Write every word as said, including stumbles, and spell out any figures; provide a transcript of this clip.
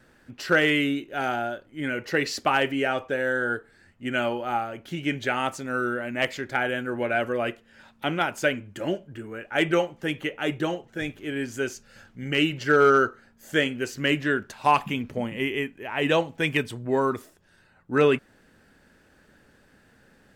Trey, uh, you know, Trey Spivey out there, you know, uh, Keegan Johnson or an extra tight end or whatever. Like, I'm not saying don't do it. I don't think it, I don't think it is this major thing, this major talking point. It, it, I don't think it's worth really